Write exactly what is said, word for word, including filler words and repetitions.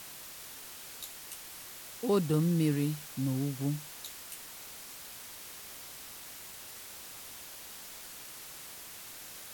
ọdọ mmiri n'ugwu.